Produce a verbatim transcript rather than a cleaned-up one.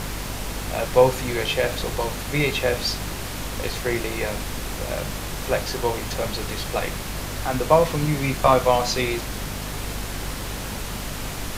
uh, both U H Fs or both V H Fs is really uh, uh, flexible in terms of display. And the Baofeng U V five R C